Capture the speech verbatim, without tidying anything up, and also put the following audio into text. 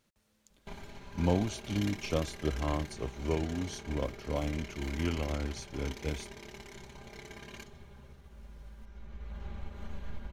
Mostly just the hearts of those who are trying to realize their destiny.